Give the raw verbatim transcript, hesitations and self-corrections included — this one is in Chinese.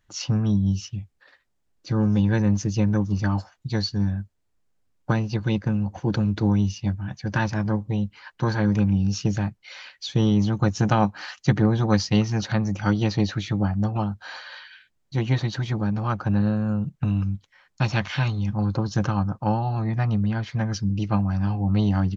亲密一些，就每个人之间都比较就是关系会更互动多一些吧，就大家都会多少有点联系在，所以如果知道，就比如如果谁是传纸条夜睡出去玩的话，就夜睡出去玩的话，可能嗯，大家看一眼哦，都知道了，哦，原来你们要去那个什么地方玩，然后我们也要一